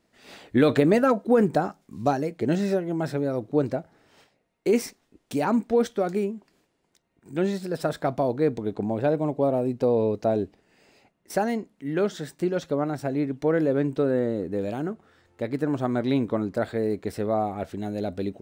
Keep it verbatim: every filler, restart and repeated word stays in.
Lo que me he dado cuenta, ¿vale? Que no sé si alguien más se había dado cuenta, es que han puesto aquí, no sé si les ha escapado o qué, porque como sale con el cuadradito tal, salen los estilos que van a salir por el evento de, de verano, que aquí tenemos a Merlín con el traje que se va al final de la película